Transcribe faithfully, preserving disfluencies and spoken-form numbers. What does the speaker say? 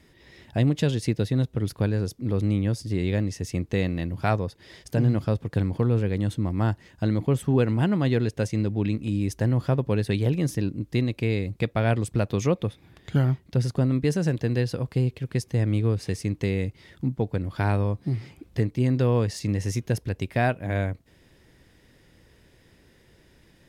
Hay muchas situaciones por las cuales los niños llegan y se sienten enojados. Están mm. enojados porque a lo mejor los regañó su mamá. A lo mejor su hermano mayor le está haciendo bullying y está enojado por eso. Y alguien se tiene que, que pagar los platos rotos. Claro. Entonces, cuando empiezas a entender eso, ok, creo que este amigo se siente un poco enojado. Mm. Te entiendo. Si necesitas platicar... Uh,